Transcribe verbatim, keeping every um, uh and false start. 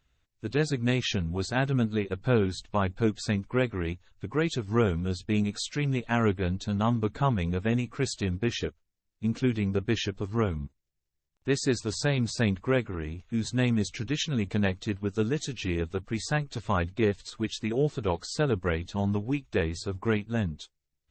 The designation was adamantly opposed by Pope Saint Gregory the Great of Rome as being extremely arrogant and unbecoming of any Christian bishop, including the Bishop of Rome. This is the same Saint Gregory whose name is traditionally connected with the liturgy of the pre-sanctified gifts which the Orthodox celebrate on the weekdays of Great Lent.